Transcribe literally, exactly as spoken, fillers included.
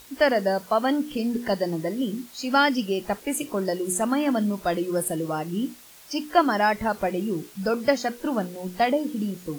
ಉತ್ತರದ ಪವನ್ ಖಿಂಡ್ ಕದನದಲ್ಲಿ ಶಿವಾಜಿಗೆ ತಪ್ಪಿಸಿಕೊಳ್ಳಲು ಸಮಯವನ್ನು ಪಡೆಯುವ ಸಲುವಾಗಿ ಚಿಕ್ಕ ಮರಾಠ ಪಡೆಯು ದೊಡ್ಡ ಶತ್ರುವನ್ನು ತಡೆಹಿಡಿಯಿತು.